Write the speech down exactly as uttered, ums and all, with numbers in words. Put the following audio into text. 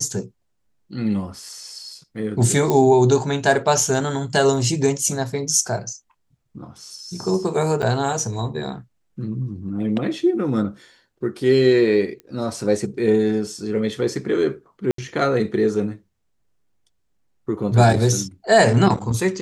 Nossa, meu O, fio, Deus. o, o documentário passando num telão gigante assim na frente dos caras. E colocou Nossa. pra rodar. Nossa, mó B O. Hum, eu imagino, mano. Porque, nossa, vai ser, é, geralmente vai ser pre- prejudicada a empresa, né? Por conta Vai, vai. disso, né? s- É, não, com Uhum. certeza.